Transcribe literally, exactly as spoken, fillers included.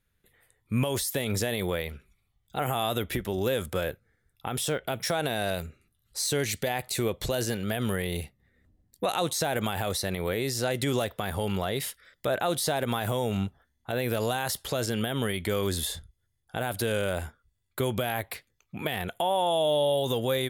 most things anyway. I don't know how other people live, but I'm sur- I'm trying to search back to a pleasant memory. Well, outside of my house anyways. I do like my home life, but outside of my home, I think the last pleasant memory goes, I'd have to go back, man, all the way